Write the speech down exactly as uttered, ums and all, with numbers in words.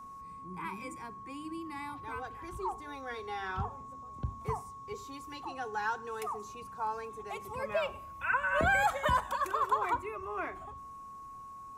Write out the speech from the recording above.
Mm-hmm. That is a baby Nile crocodile. Now what Chrissy's doing right now is is she's making a loud noise and she's calling to them it's to working. Come out. Ah, do it more, do it more.